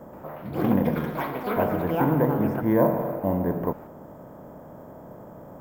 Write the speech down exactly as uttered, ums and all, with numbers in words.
signature, as the signature is here on the